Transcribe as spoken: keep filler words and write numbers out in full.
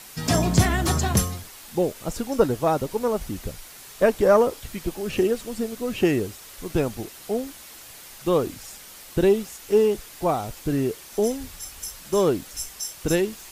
Bom, a segunda levada, como ela fica? É aquela que fica colcheias com semicolcheias. No tempo um, dois, três e quatro. um, dois, três